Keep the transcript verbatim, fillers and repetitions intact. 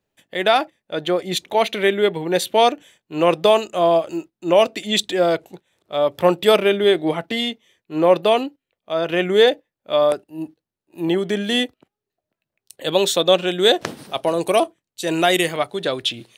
एटा जो east coast railway Bhubaneswar, northern north east frontier railway Guwahati, northern railway new Delhi एवं southern railway आपणकर चेन्नई रे हेबाकू जाउची।